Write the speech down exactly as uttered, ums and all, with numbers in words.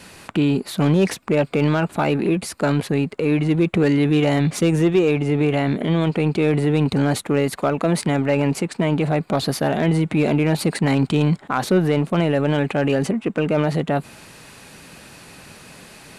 कि Sony Xperia ten Mark five, it comes with eight G B, twelve G B RAM, six G B, eight G B RAM and one twenty-eight G B internal storage. Qualcomm Snapdragon six ninety-five processor and G P U Adreno six nineteen. Asus Zenfone eleven Ultra dual set triple camera setup.